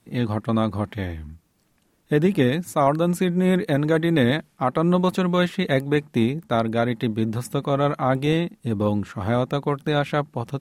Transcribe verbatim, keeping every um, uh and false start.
এ ঘটনা ঘটে। এদিকে সাউদার্ন সিডনির এনগাডিনে আটান্ন বছর বয়সী এক ব্যক্তি তার গাড়িটি বিধ্বস্ত করার আগে এবং সহায়তা করতে আসা পথ